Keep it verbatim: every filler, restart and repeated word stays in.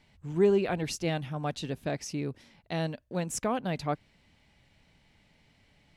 really understand how much it affects you. And when Scott and I talk,